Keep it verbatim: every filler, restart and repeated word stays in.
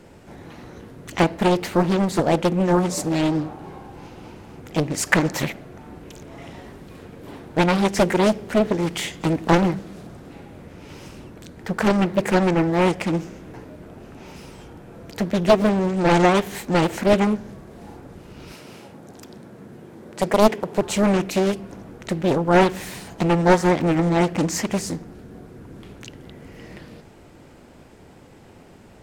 I prayed for him, so I didn't know his name in his country. When I had the great privilege and honor to come and become an American, to be given my life, my freedom, the great opportunity to be a wife and a mother and an American citizen.